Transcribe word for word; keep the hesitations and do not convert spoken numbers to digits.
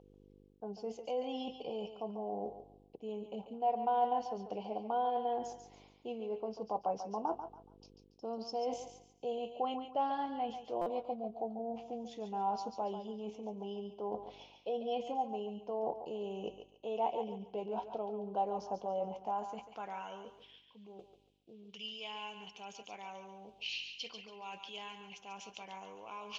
Entonces Edith es como, tiene- es una hermana, son tres hermanas y vive con su papá y su mamá. Entonces eh, cuentan la historia como cómo funcionaba su país en ese momento. En ese momento eh, era el Imperio Austrohúngaro, o sea, todavía no estaba separado como Hungría, no estaba separado Checoslovaquia, no estaba separado Austria.